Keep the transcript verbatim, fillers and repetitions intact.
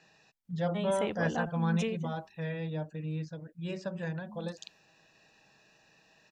जब नहीं, सही बोला पैसा आपने। कमाने जी, की जी। बात है या फिर ये सब ये सब जो है ना कॉलेज